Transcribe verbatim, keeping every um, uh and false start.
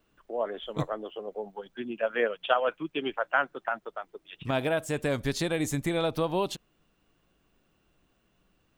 cuore, insomma, quando sono con voi. Quindi davvero ciao a tutti e mi fa tanto tanto tanto piacere. Ma grazie a te, è un piacere risentire la tua voce.